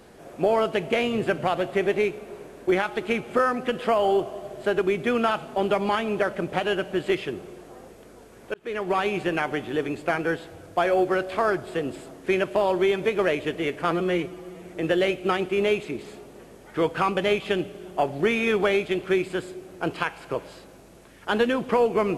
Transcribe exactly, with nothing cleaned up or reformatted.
More of the gains in productivity. We have to keep firm control so that we do not undermine their competitive position. There's been a rise in average living standards by over a third since Fianna Fáil reinvigorated the economy in the late nineteen eighties through a combination of real wage increases and tax cuts. And the new programme